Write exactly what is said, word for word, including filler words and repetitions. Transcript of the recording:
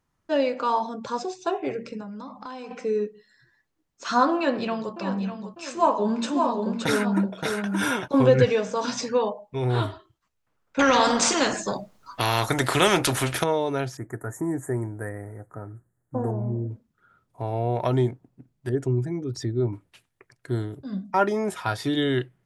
나이가 한 다섯 살 이렇게 났나? 아예 그 사 학년 이런 것도 아니고 휴학 엄청 하고 그런 어, 네. 선배들이었어가지고 어. 별로 안 친했어. 아, 근데 그러면 좀 불편할 수 있겠다. 신입생인데, 약간, 어, 너무, 어, 아니, 내 동생도 지금, 그, 응. 할인 사실